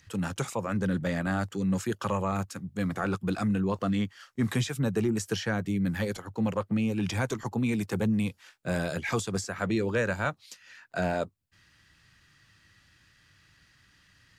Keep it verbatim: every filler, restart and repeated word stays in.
أنها تحفظ عندنا البيانات، وأنه في قرارات بما يتعلق بالأمن الوطني. يمكن شفنا دليل استرشادي من هيئة الحكومة الرقمية للجهات الحكومية لتبني الحوسبة السحابية وغيرها.